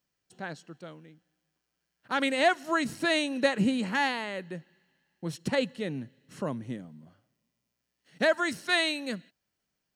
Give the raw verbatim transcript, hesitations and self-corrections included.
Pastor Tony. I mean, everything that he had was taken from him. Everything